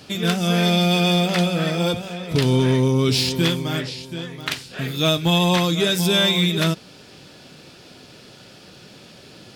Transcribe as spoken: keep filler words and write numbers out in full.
زینب پشت من غمای زینب